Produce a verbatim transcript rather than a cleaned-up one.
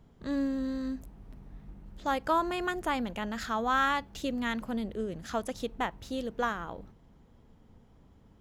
อืมพลอยก็ไม่มั่นใจเหมือนกันนะคะว่าทีมงานคนอื่นๆเขาจะคิดแบบพี่หรือเปล่า